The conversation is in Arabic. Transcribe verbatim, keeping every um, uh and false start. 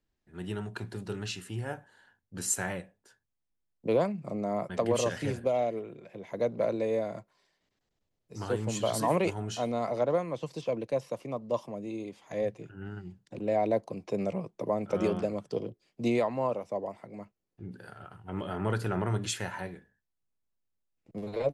المدينة ممكن تفضل ماشي فيها بالساعات، بجد انا، ما طب تجيبش والرصيف اخرها. بقى ال- الحاجات بقى اللي هي ما هي السفن مش بقى، انا رصيف، ما عمري هو مش. انا غالبا ما شفتش قبل كده السفينه الضخمه دي في حياتي، مم. اللي هي عليها كونتينرات. طبعا انت دي اه. قدامك طول، دي عماره طبعا حجمها. عم- عمارة العمارة ما تجيش فيها حاجة. بجد